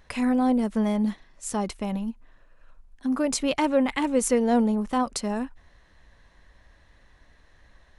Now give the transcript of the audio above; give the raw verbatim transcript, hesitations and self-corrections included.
Caroline Evelyn, sighed Fanny. I'm going to be ever and ever so lonely without her.